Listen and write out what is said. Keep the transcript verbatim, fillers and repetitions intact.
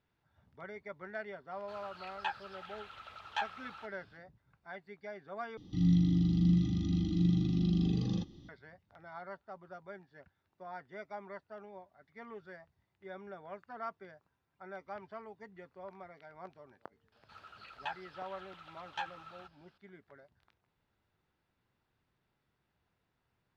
ભલે કે ભંડારીયા જવાવાળા માણસોને બહુ તકલીફ પડે છે, અહીંથી ક્યાંય જવાય છે અને આ રસ્તા બધા બંધ છે. તો આ જે કામ રસ્તાનું અટકેલું છે એ અમને વળતર આપે અને કામ ચાલુ કરી દે તો અમારે કાંઈ વાંધો નથી. વાડીએ જવાની માણસોને બહુ મુશ્કેલી પડે.